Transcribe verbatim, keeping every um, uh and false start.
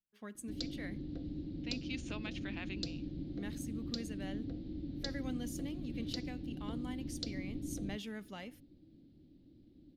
Forts in the future. Thank you so much for having me. Merci beaucoup, Isabelle. For everyone listening, you can check out the online experience, Measure of Life,